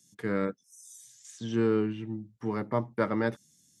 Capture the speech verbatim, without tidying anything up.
Donc, heu, s je je ne pourrais pas me permettre